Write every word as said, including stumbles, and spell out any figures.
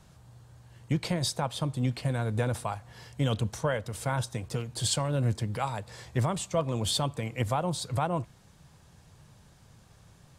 You can't stop something you cannot identify, you know, to prayer, to fasting, to, to surrender to God. If I'm struggling with something, if I don't, if I don't